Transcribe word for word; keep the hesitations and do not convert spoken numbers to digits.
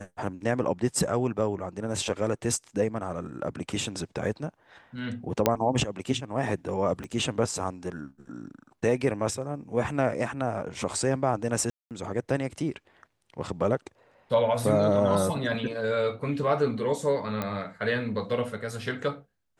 احنا بنعمل ابديتس اول باول، عندنا ناس شغاله تيست دايما على الابلكيشنز بتاعتنا. امم. وطبعا هو مش ابلكيشن واحد، هو ابلكيشن بس عند التاجر مثلا، واحنا احنا شخصيا بقى عندنا سيستمز وحاجات تانية كتير، واخد بالك. طب ف عظيم. انا اصلا يعني آه، كنت بعد الدراسه، انا حاليا بتدرب في كذا شركه.